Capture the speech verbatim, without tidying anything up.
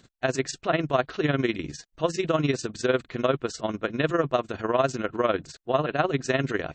As explained by Cleomedes, Posidonius observed Canopus on but never above the horizon at Rhodes, while at Alexandria,